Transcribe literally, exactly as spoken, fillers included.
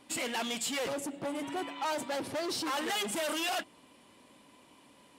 c'est l'amitié. À l'intérieur